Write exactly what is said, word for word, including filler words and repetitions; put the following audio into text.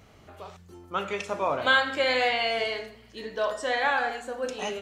Ma anche il sapore. Ma anche il dolce, cioè, ah, i sapori. Eh.